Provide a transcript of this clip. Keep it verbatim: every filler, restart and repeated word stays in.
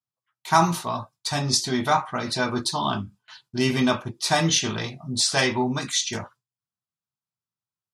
Camphor tends to evaporate over time, leaving a potentially unstable mixture.